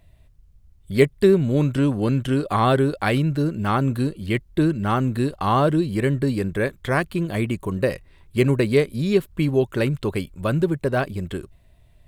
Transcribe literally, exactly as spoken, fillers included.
எட்டு மூன்று ஒன்று ஆறு ஐந்து நான்கு எட்டு நான்கு ஆறு இரண்டு என்ற ட்ராக்கிங் ஐடி கொண்ட என்னுடைய இஎஃப்பிஓ கிளெய்ம் தொகை வந்துவிட்டதா என்று